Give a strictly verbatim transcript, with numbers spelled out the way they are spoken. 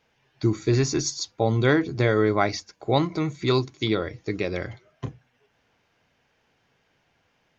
Two physicists pondered their revised quantum field theory together.